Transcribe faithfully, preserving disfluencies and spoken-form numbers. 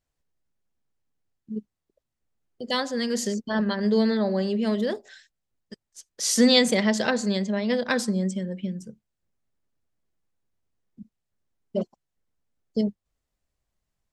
就当时那个时期还蛮多那种文艺片，我觉得十年前还是二十年前吧，应该是二十年前的片子。对对